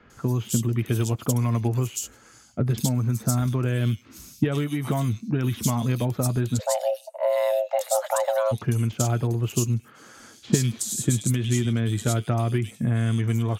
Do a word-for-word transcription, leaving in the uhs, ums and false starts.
us simply because of what's going on above us at this moment in time. But um, yeah, we, we've gone really smartly about our business. Koeman side all of a sudden since since the misery of the Merseyside derby, and um, we've only lost